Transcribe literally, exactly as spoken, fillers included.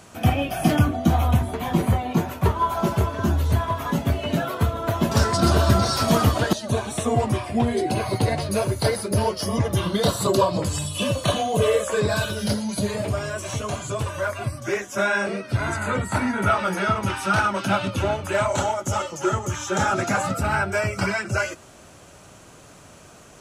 Queen, never catch another case of no true to be missed, so I'm a cool head, say I didn't use headlines and show these other rappers bedtime. It's clear to see that I'm ahead of my time. I copy thrown out hard, talk career with a shine. I got some time, they ain't nothing I can